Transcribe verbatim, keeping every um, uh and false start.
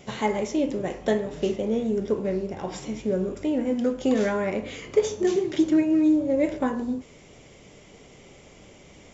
highlight so you have to like turn your face and then you look very like obsessed with your looks then you like looking around right then she don't be doing me eh very funny